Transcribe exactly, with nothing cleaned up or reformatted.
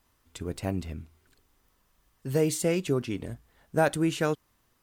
to attend him. They say, Georgina, that we shall